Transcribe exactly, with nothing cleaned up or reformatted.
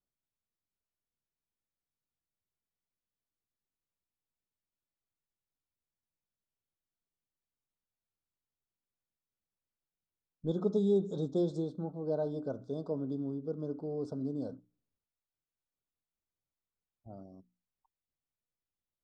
मेरे को तो ये रितेश देशमुख वगैरह ये करते हैं कॉमेडी मूवी, पर मेरे को समझ नहीं आता। हाँ।